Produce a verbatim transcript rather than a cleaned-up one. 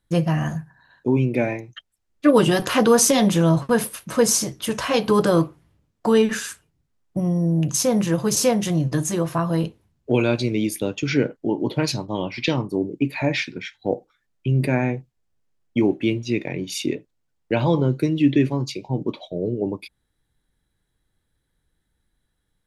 界感，都应该。就我觉得太多限制了，会会限，就太多的归属，嗯，限制会限制你的自由发挥。我了解你的意思了，就是我我突然想到了，是这样子，我们一开始的时候应该有边界感一些，然后呢，根据对方的情况不同，我们